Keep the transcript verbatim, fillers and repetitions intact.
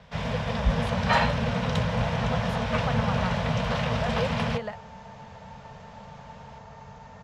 நமக்கு சப்போர்ட் பண்ண மாட்டாங்க. அதான் முடியல.